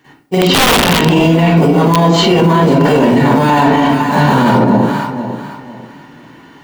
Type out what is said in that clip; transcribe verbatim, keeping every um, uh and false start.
ในช่วงเวลานี้นะผมก็เชื่อมั่นเหลือเกินนะว่า